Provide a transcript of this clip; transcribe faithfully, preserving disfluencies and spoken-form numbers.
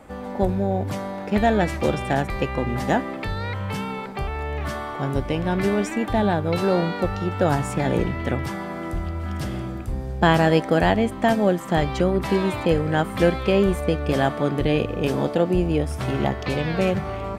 cómo quedan las bolsas de comida. Cuando tenga mi bolsita la doblo un poquito hacia adentro. Para decorar esta bolsa yo utilicé una flor que hice, que la pondré en otro vídeo si la quieren ver.